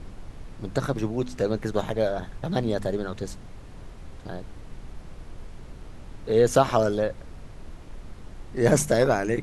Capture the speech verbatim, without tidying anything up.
منتخب جيبوتي تقريبا كسبوا حاجه ثمانية تقريبا او تسعة. ايه صح ولا ايه؟ يا اسطى عيب عليك.